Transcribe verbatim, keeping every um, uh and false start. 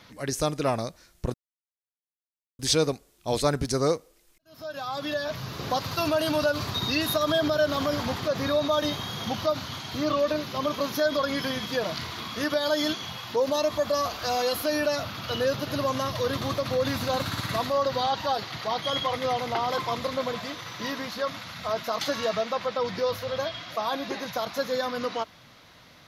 അടിസ്ഥാനത്തിലാണ് പ്രതിഷേധം അവസാനിപ്പിച്ചത്. രാവിലെ പത്ത് മണി മുതൽ ഈ സമയം വരെ നമ്മൾ മുക്ക തിരുവമ്പാടി മുക്കം ഈ റോഡിൽ നമ്മൾ പ്രതിഷേധം തുടങ്ങിയിട്ടിരിക്കുകയാണ്. ഈ വേളയിൽ ബഹുമാനപ്പെട്ട എസ് ഐയുടെ നേതൃത്വത്തിൽ വന്ന ഒരു കൂട്ടം പോലീസുകാർ നമ്മളോട് വാക്കാൽ വാക്കാൽ പറഞ്ഞതാണ് നാളെ പന്ത്രണ്ട് മണിക്ക് ഈ വിഷയം ചർച്ച ചെയ്യാം, ബന്ധപ്പെട്ട ഉദ്യോഗസ്ഥരുടെ സാന്നിധ്യത്തിൽ ചർച്ച ചെയ്യാമെന്ന് പറഞ്ഞു.